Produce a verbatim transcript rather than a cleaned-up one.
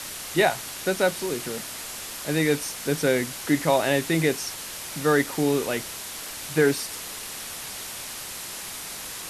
Yeah, that's absolutely true. I think that's that's a good call, and I think it's very cool that like there's